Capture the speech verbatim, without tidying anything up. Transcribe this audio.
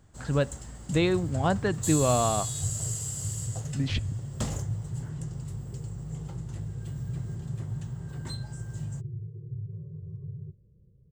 but they wanted to uh